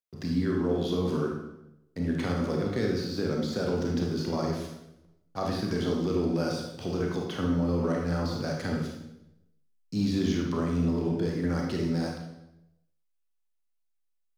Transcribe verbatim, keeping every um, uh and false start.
the year rolls over and you're kind of like, okay, this is it. I'm settled into this life. Obviously, there's a little less political turmoil right now, so that kind of eases your brain a little bit. You're not getting that